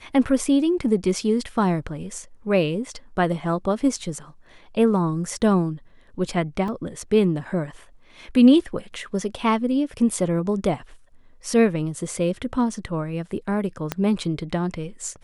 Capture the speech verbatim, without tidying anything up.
and proceeding to the disused fireplace, raised, by the help of his chisel, a long stone, which had doubtless been the hearth, beneath which was a cavity of considerable depth, serving as a safe depository of the articles mentioned to Dantes.